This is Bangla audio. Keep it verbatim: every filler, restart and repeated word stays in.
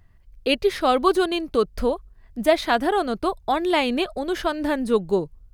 এটি সর্বজনীন তথ্য যা সাধারণত অনলাইনে অনুসন্ধানযোগ্য।